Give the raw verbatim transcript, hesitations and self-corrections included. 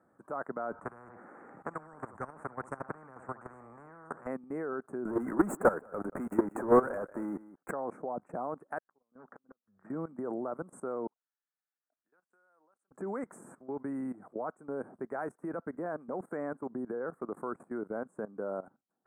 to talk about today in the world of golf and what's happening as we're getting nearer and nearer to the restart of the P G A Tour at the Charles Schwab Challenge at Colonial coming up June the eleventh. So just uh, less than two weeks, we'll be watching the, the guys tee it up again. No fans will be there for the first few events, and uh,